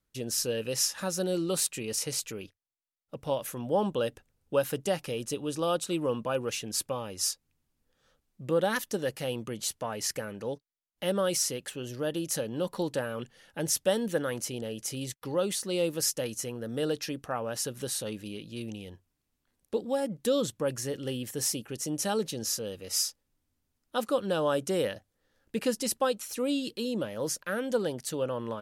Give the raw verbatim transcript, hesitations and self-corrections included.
service has an illustrious history, apart from one blip where for decades it was largely run by Russian spies. But after the Cambridge spy scandal, M I six was ready to knuckle down and spend the nineteen eighties grossly overstating the military prowess of the Soviet Union. But where does Brexit leave the Secret Intelligence Service? I've got no idea, because despite three emails and a link to an online